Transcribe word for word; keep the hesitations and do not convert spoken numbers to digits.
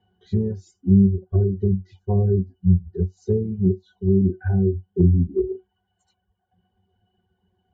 Chess is identified with the same school as Leo.